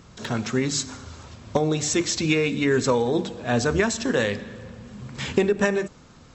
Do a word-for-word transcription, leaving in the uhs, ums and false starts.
countries, only sixty-eight years old as of yesterday. Independence